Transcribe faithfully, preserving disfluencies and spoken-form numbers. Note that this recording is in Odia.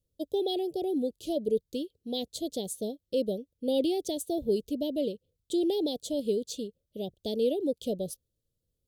ଲୋକମାନଙ୍କର ମୁଖ୍ୟ ବୃତ୍ତି ମାଛ ଚାଷ ଏବଂ ନଡ଼ିଆ ଚାଷ ହୋଇଥିବା ବେଳେ ଚୂନା ମାଛ ହେଉଛି ରପ୍ତାନିର ମୁଖ୍ୟ ବସ୍ତୁ।